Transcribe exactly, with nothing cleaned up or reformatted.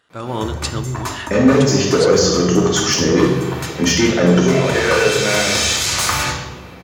Go on and tell me what. Ändert sich der äußere Druck zu schnell, entsteht ein Druck.